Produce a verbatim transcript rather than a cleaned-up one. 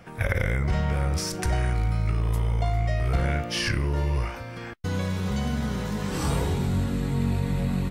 and I stand on that shore.